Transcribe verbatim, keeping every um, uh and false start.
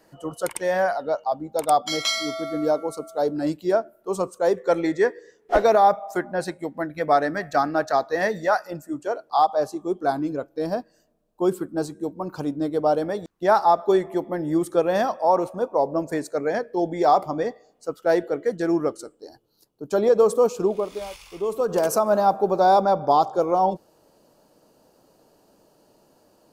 जुड़ सकते हैं। अगर अभी तक आपने क्यूफिट इंडिया को सब्सक्राइब नहीं किया तो सब्सक्राइब कर लीजिए, अगर आप फिटनेस इक्विपमेंट के बारे में जानना चाहते हैं या इन फ्यूचर आप ऐसी कोई प्लानिंग रखते हैं कोई फिटनेस इक्विपमेंट खरीदने के बारे में, या आप कोई इक्विपमेंट यूज कर रहे हैं और उसमें प्रॉब्लम फेस कर रहे हैं, तो भी आप हमें सब्सक्राइब करके जरूर रख सकते हैं। तो चलिए दोस्तों शुरू करते हैं। तो दोस्तों जैसा मैंने आपको बताया, मैं बात कर रहा हूँ